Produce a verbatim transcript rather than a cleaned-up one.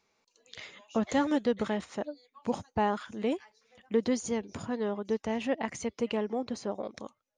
Au terme de brefs pourparlers, le deuxième preneur d'otages accepte également de se rendre.